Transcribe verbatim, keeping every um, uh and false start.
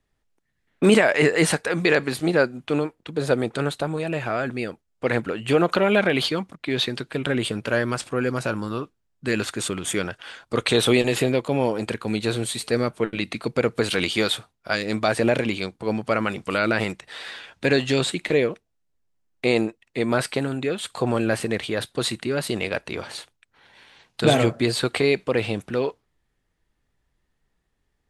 Mira, exacto, mira, pues mira, tú no- tu pensamiento no está muy alejado del mío. Por ejemplo, yo no creo en la religión porque yo siento que la religión trae más problemas al mundo de los que soluciona, porque eso viene siendo como, entre comillas, un sistema político, pero pues religioso, a- en base a la religión, como para manipular a la gente. Pero yo sí creo en, en más que en un Dios, como en las energías positivas y negativas. Entonces yo Claro, pienso que, por ejemplo,